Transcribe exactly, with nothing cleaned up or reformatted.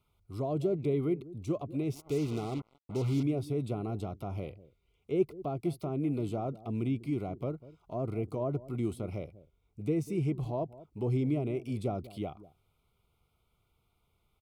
Roger David, جو اپنے stage نام بوہیمیا سے جانا جاتا ہے، ایک پاکستانی نژاد امریکی ریپر اور ریکارڈ پروڈیوسر ہے۔ دیسی ہپ ہاپ بوہیمیا نے ایجاد کیا۔